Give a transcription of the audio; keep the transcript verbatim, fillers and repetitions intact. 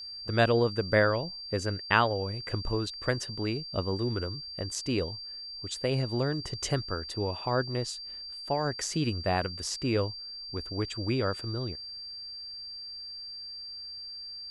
The metal of the barrel is an alloy composed principally of aluminum and steel, which they have learned to temper to a hardness far exceeding that of the steel with which we are familiar.